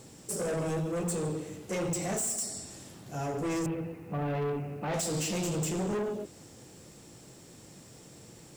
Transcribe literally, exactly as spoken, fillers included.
So I'm going to then test uh, with my, I actually changed the tuner.